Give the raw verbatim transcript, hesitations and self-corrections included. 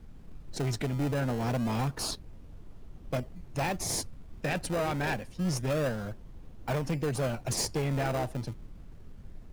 So he's going to be there in a lot of mocks. But that's that's where I'm at. If he's there, I don't think there's a, a standout offensive